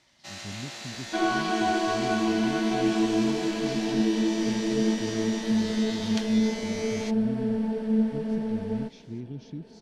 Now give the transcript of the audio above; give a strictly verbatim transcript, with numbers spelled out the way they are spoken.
schwere Schiffs